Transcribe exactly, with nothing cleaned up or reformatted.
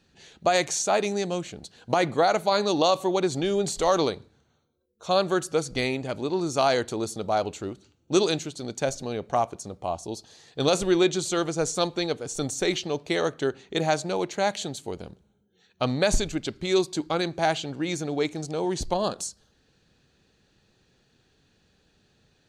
by exciting the emotions, by gratifying the love for what is new and startling. Converts thus gained have little desire to listen to Bible truth, little interest in the testimony of prophets and apostles. Unless a religious service has something of a sensational character, it has no attractions for them. A message which appeals to unimpassioned reason awakens no response.